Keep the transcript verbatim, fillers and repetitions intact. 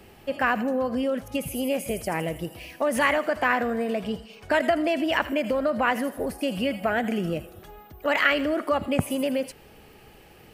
काबू हो गई और उसके सीने से जा लगी और ज़ारा को तार होने लगी। करदम ने भी अपने दोनों बाजू को उसके गिर्द बांध लिए और आइनूर को अपने सीने में